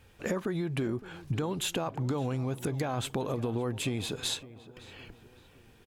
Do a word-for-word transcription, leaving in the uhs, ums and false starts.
Whatever you do, don't stop going with the gospel of the Lord Jesus.